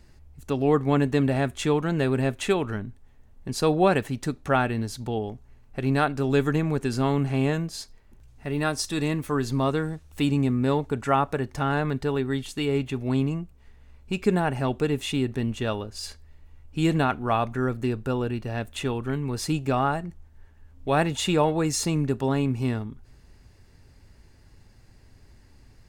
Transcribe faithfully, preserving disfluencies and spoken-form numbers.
If the Lord wanted them to have children, they would have children. And so what if he took pride in his bull? Had he not delivered him with his own hands? Had he not stood in for his mother, feeding him milk a drop at a time until he reached the age of weaning? He could not help it if she had been jealous. He had not robbed her of the ability to have children. Was he God? Why did she always seem to blame him?